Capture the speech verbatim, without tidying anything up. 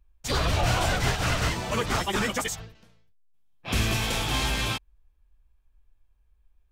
Justice!